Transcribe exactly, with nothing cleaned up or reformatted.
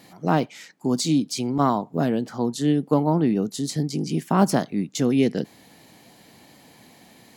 赖国际经贸、外人投资、观光旅游支撑经济发展与就业的